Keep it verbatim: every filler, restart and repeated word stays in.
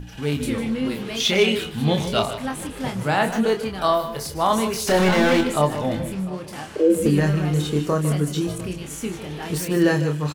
Radio with Sheikh Mukhtar, graduate of Islamic Seminary of Qom. Bismillahir Rahmanir Rahim. Bismillahir Rahmanir Rahim.